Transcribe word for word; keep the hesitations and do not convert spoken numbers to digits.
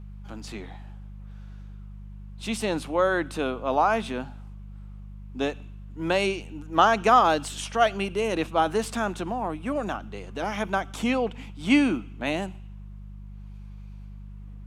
happens here. She sends word to Elijah that may my gods strike me dead if by this time tomorrow you're not dead, that I have not killed you, man.